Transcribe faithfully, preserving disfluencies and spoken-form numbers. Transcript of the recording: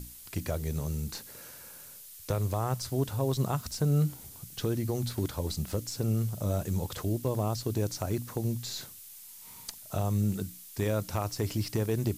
gegangen. Und dann war zweitausendachtzehn, Entschuldigung, zweitausendvierzehn, äh, im Oktober war so der Zeitpunkt, ähm, der tatsächlich der Wendepunkt